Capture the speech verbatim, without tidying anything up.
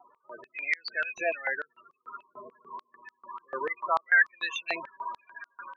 Everything here's got a generator, a rooftop air conditioning.